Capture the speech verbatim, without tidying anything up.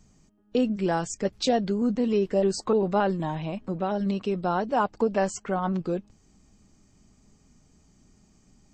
एक गिलास कच्चा दूध लेकर उसको उबालना है। उबालने के बाद आपको दस ग्राम गुड़,